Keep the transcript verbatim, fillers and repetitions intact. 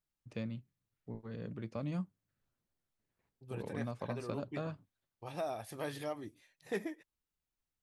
تاني وبريطانيا. بريطانيا في وقلنا الاتحاد فرنسا الاوروبي؟ لأ. ولا تبقاش غبي.